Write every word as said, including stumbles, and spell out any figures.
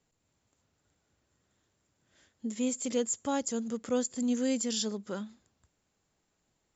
двести лет спать он бы просто не выдержал бы